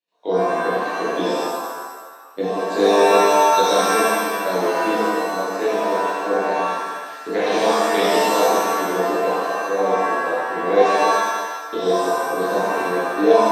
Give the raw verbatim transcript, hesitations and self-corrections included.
con nuestra perspectiva. Entonces, ya sabemos que la doctrina más seria, porque tenemos que llevar a la primera vez, por esa primera